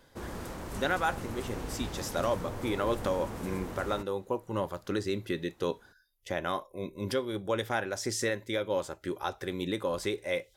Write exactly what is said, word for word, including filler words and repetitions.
Da una parte invece sì, c'è sta roba. Qui una volta ho, mh, parlando con qualcuno ho fatto l'esempio e ho detto, cioè no, un, un gioco che vuole fare la stessa identica cosa più altre mille cose è